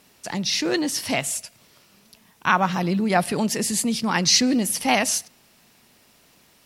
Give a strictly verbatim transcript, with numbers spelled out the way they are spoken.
Es ist ein schönes Fest. Aber Halleluja, für uns ist es nicht nur ein schönes Fest,